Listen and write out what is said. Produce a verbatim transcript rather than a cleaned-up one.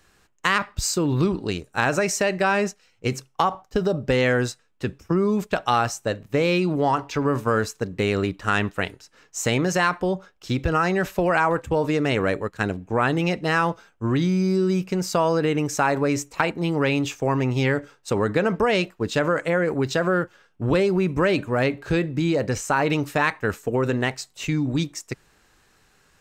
Absolutely. As I said, guys, it's up to the bears to prove to us that they want to reverse the daily timeframes. Same as Apple, keep an eye on your four hour twelve E M A, right? We're kind of grinding it now, really consolidating sideways, tightening range forming here. So we're gonna break whichever area, whichever way we break, right? Could be a deciding factor for the next two weeks to